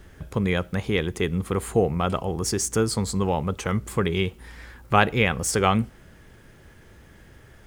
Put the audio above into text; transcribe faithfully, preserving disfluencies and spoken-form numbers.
på nyhetene hele tiden for å få med det aller siste, sånn som det var med Trump, fordi hver eneste gang